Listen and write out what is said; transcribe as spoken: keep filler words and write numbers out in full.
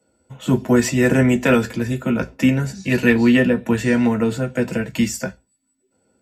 Su poesía remite a los clásicos latinos y rehúye la poesía amorosa petrarquista.